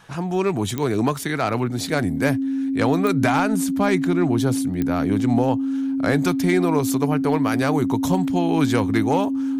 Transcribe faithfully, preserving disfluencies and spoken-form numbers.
한 분을 모시고 음악 세계를 알아보는 시간인데, 예, 오늘은 단 스파이크를 모셨습니다. 요즘 뭐 엔터테이너로서도 활동을 많이 하고 있고 컴포저 그리고